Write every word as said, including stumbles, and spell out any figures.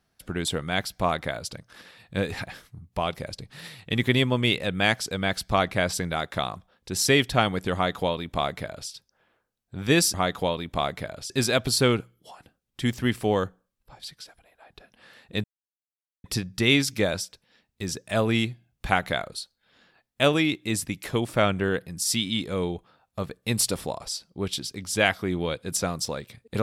producer at Max Podcasting. Uh, podcasting. And you can email me at max at max podcasting dot com to save time with your high-quality podcast. This high-quality podcast is episode one, two, three, four, five, six, seven, eight, nine, ten. And today's guest is Ellie Packhouse. Ellie is the co-founder and C E O of InstaFloss, which is exactly what it sounds like. It